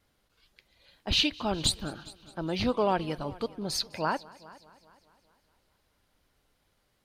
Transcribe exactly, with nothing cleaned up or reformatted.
Així consta, a major glòria del tot mesclat,